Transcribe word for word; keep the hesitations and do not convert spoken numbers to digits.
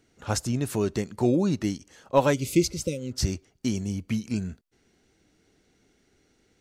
har Stine fået den gode idé at række fiskestangen til inde i bilen.